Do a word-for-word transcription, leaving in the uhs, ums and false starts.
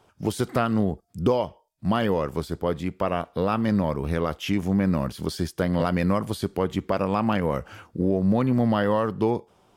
você está no Dó maior, você pode ir para Lá menor, o relativo menor. Se você está em Lá menor, você pode ir para Lá maior, o homônimo maior do